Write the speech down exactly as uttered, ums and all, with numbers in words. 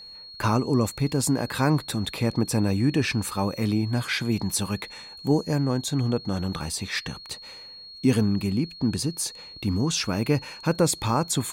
Karl Olof Petersen erkrankt und kehrt mit seiner jüdischen Frau Elli nach Schweden zurück, wo er neunzehnhundertneununddreißig stirbt. Ihren geliebten Besitz, die Moosschwaige, hat das Paar zuvor